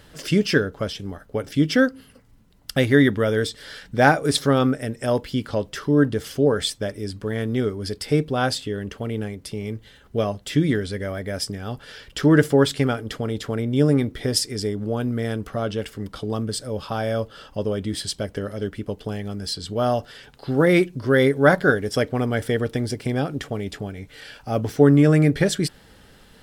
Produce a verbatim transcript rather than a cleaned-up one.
Future, question mark. What future? I hear you, brothers. That was from an L P called Tour de Force that is brand new. It was a tape last year in twenty nineteen. Well, two years ago, I guess now. Tour de Force came out in twenty twenty. Kneeling in Piss is a one-man project from Columbus, Ohio, although I do suspect there are other people playing on this as well. Great, great record. It's like one of my favorite things that came out in twenty twenty. Uh, before Kneeling in Piss, we